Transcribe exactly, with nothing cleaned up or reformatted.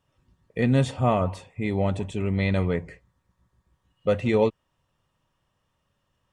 In his heart he wanted to remain a Whig, but he also